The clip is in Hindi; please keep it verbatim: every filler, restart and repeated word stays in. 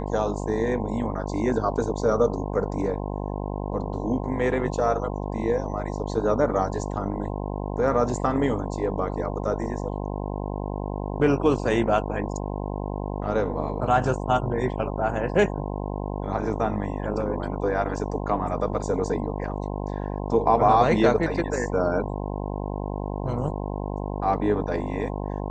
ख्याल से वही होना चाहिए जहाँ पे सबसे ज्यादा धूप पड़ती है। और धूप मेरे विचार में पड़ती है हमारी सबसे ज्यादा राजस्थान में, तो यार राजस्थान में ही होना चाहिए। बाकी आप बता दीजिए सर। बिल्कुल सही बात भाई, अरे वाह वाह, राजस्थान में ही पड़ता है। राजस्थान में ही है। चलो चलो मैंने तो यार वैसे तुक्का मारा था, पर चलो सही हो गया। तो अब हाँ आप भाई, ये काफी अच्छे बताइए से। सर, हम्म आप ये बताइए